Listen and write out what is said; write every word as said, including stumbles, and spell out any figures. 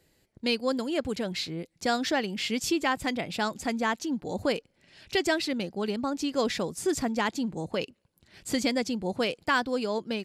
美国农业部证实，将率领十七家参展商参加进博会，这将是美国联邦机构首次参加进博会。此前的进博会大多由美